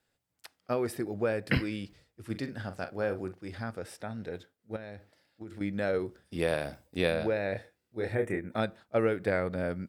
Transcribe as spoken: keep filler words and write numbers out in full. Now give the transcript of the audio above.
I always think, well, where do we, if we didn't have that, where would we have a standard? Where would we know? Yeah, yeah. Where we're heading? I I wrote down um,